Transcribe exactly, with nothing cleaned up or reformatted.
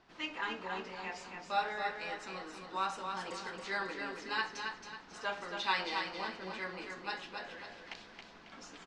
I think I'm going to have some butter and some of the blossom honey from Germany. It's not stuff from China. The one from Germany is much, much better.